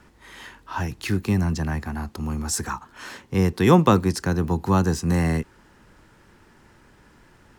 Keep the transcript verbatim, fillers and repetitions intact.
はい、休憩なんじゃないかなと思いますが、えっとよんぱくいつかで僕はですね